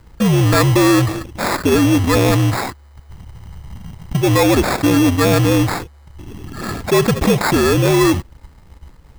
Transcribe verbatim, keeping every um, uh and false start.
Remember skinograms? You know what a skinogram is? Take a picture and it will